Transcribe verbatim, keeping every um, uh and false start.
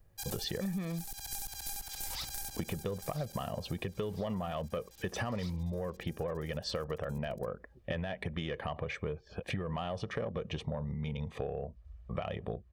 this year. Mm-hmm. We could build five miles, we could build one mile, but it's how many more people are we going to serve with our network? And that could be accomplished with fewer miles of trail, but just more meaningful, valuable